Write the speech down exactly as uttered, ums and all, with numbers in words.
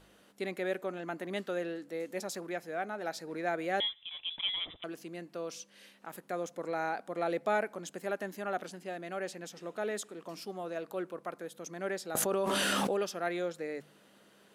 tienen que ver con el mantenimiento del, de, de esa seguridad ciudadana, de la seguridad vial, establecimientos afectados por la, por la LEPAR, con especial atención a la presencia de menores en esos locales, el consumo de alcohol por parte de estos menores, el aforo o los horarios de